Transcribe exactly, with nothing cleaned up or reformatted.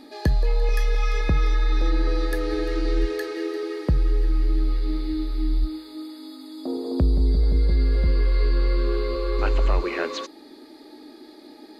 I thought we had some